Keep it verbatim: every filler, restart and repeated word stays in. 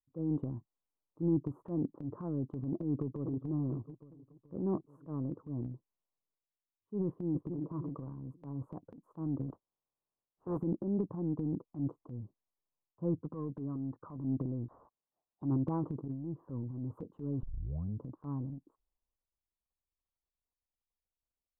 Danger, to need the strength and courage of an able-bodied male, but not Scarlet Wing. She refused to be categorized by a separate standard. She was an independent entity, capable beyond common belief, and undoubtedly lethal when the situation warranted violence.